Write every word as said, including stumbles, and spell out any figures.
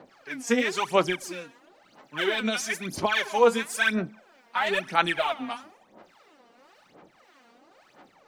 den C S U-Vorsitzenden. Und wir werden aus diesen zwei Vorsitzenden einen Kandidaten machen.